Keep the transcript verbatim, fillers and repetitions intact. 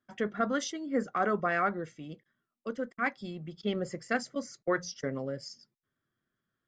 After publishing his autobiography, Ototake became a successful sports journalist.